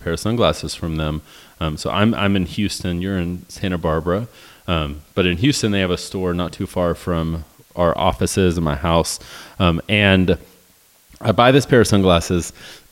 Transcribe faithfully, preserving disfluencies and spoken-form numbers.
pair of sunglasses from them. Um, so I'm I'm in Houston. You're in Santa Barbara. Um, but in Houston, they have a store not too far from our offices and my house. Um, and I buy this pair of sunglasses